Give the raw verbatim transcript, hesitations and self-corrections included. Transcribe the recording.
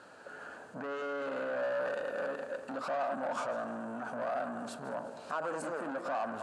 بلقاء مؤخرا نحو الأسبوع. عبر الزوم. في لقاء